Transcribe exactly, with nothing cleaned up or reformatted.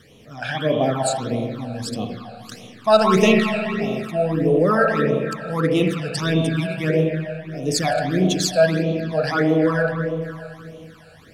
uh, have our Bible study on this topic. Father, we thank you uh, for your word, and Lord, again, for the time to be together uh, this afternoon, just studying, Lord, how your word